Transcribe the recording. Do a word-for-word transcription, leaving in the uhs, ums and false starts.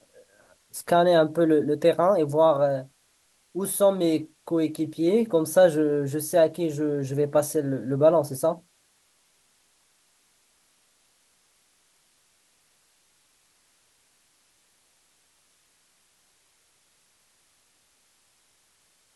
scanner un peu le, le terrain et voir euh, où sont mes coéquipiers. Comme ça, je, je sais à qui je, je vais passer le, le ballon, c'est ça?